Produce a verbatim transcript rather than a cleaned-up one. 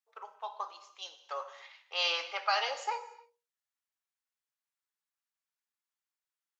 pero un poco distinto. Eh, ¿Te parece?